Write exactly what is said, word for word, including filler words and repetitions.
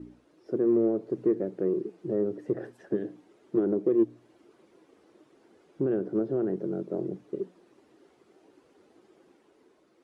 それもちょっというかやっぱり大学生活まあ残りまでは楽しまないとなとは思って